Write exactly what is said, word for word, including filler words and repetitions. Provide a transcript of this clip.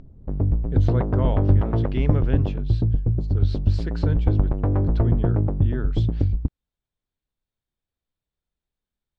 It's like golf, you know, it's a game of inches. There's six inches between your ears.